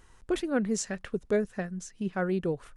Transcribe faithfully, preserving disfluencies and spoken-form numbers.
Putting on his hat with both hands, he hurried off.